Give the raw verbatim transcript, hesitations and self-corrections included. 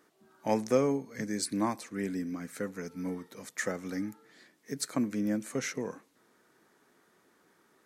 Although it is not really my favorite mode of traveling, it's convenient for sure.